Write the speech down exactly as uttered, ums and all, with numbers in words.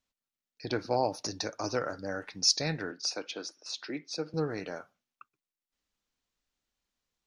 It evolved into other American standards such as the Streets of Laredo.